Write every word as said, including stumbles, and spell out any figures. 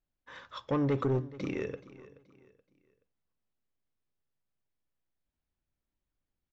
運んでくるっていう。